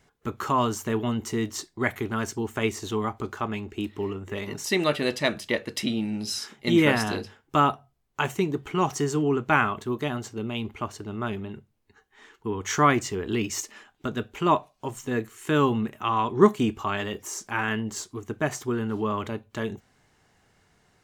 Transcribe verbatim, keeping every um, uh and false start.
because they wanted recognisable faces or up-and-coming people and things. It seemed like an attempt to get the teens interested. Yeah, but I think the plot is all about, we'll get onto the main plot in a moment, we will try to at least, but the plot of the film are rookie pilots, and with the best will in the world, I don't